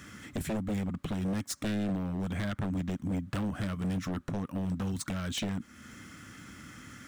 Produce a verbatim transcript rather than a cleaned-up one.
if he'll be able to play next game or what happened. We did, we don't have an injury report on those guys yet.